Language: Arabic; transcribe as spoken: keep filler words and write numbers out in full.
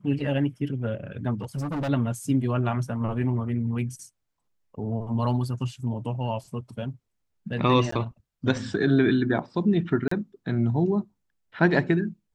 ليه اغاني كتير جامده، خاصه بقى لما السين بيولع مثلا ما بينه وما بين ويجز، ومروان موسى يخش في الموضوع هو عفروت، فاهم؟ ده اه الدنيا. صح. بس اللي اللي بيعصبني في الراب ان هو فجأة كده